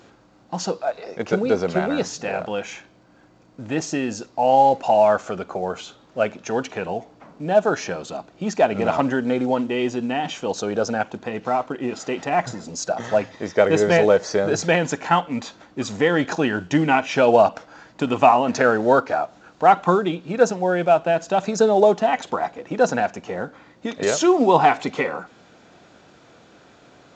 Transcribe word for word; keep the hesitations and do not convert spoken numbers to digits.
Also, uh, can, we, can we establish yeah. this is all par for the course? Like, George Kittle never shows up. He's got to get no. one hundred eighty-one days in Nashville so he doesn't have to pay property, you know, state taxes and stuff. Like, he's got to get his lifts in. This man's accountant is very clear, do not show up to the voluntary workout. Brock Purdy, he doesn't worry about that stuff. He's in a low tax bracket. He doesn't have to care. He yep. soon will have to care.